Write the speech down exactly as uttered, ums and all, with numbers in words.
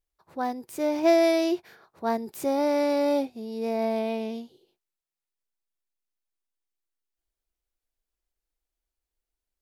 One day, one day.